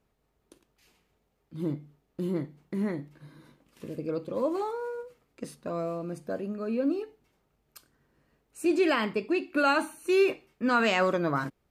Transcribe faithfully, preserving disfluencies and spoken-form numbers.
Aspettate che lo trovo, che sto, mi sto ringoglioni. Sigillante Quick Glossy nove e novanta euro.